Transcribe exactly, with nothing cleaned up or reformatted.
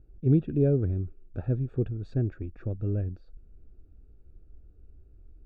Immediately over him, the heavy foot of the sentry trod the leads.